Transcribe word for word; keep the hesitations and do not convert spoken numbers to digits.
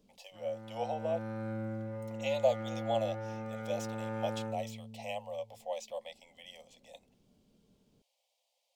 to uh, do a whole lot. And I really want to invest in a much nicer camera before I start making videos again.